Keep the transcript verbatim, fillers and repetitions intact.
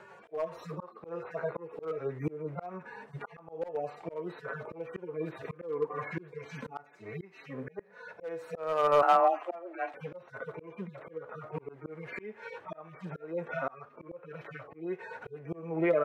ვარსკვლავის საქართველოს ყველა რეგიონიდან გამოვა ვარსკვლავის საქართველოში, რომელიც იქნება ევროკავშირის დროშის ნაწილი. შემდეგ ეს ახალი გარჩევა საქართველოში საქართველოს რეგიონში ამის ძალიან აქტიურად ერჩეული რეგიონული